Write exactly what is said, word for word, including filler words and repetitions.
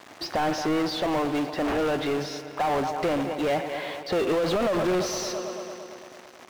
circumstances, some of the terminologies, that was then, yeah. So it was one of those